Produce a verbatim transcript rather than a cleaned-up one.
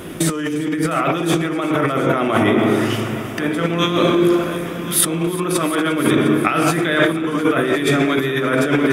सहिष्णुतेचा आदर्श निर्माण करणारं काम आहे. त्यांच्यामुळं संपूर्ण समाजामध्ये आज जे काही आपण बघत आहे देशामध्ये राज्यामध्ये